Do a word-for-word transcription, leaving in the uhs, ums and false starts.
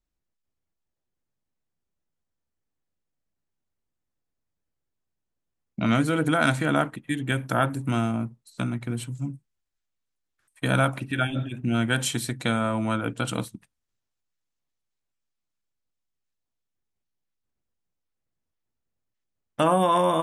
انا عايز اقول لك، لا انا في العاب كتير جت عدت، ما استنى كده اشوفها. في العاب كتير عدت ما جاتش سكه وما لعبتهاش اصلا. اه اه